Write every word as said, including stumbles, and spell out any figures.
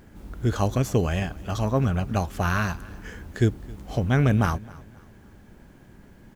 คือเขาก็สวยอ่ะแล้วเขาก็เหมือนแบบดอกฟ้าคือผมแม่งเหมือนเหมา